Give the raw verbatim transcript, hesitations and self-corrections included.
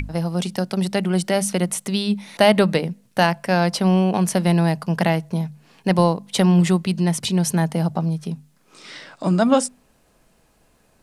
Vy hovoříte o tom, že to je důležité svědectví té doby, tak čemu on se věnuje konkrétně? Nebo čemu můžou být dnes přínosné ty jeho paměti? On tam vlastně